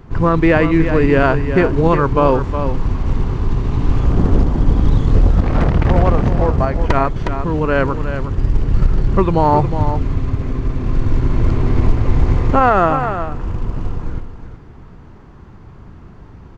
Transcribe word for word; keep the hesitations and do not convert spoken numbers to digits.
Columbia, I usually uh, hit one or both. Or one of the sport bike shops, or whatever. Or the mall. Ah.